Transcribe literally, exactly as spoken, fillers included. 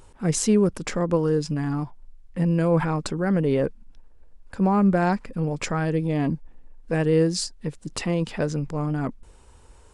I see what the trouble is now, and know how to remedy it. Come on back and we'll try it again. That is, if the tank hasn't blown up.